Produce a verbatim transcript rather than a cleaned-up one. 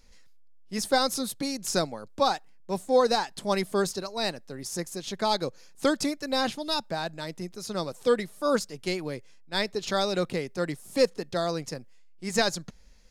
He's found some speed somewhere. But before that, twenty-first at Atlanta, thirty-sixth at Chicago, thirteenth at Nashville, not bad, nineteenth at Sonoma, thirty-first at Gateway, ninth at Charlotte, okay, thirty-fifth at Darlington. He's had some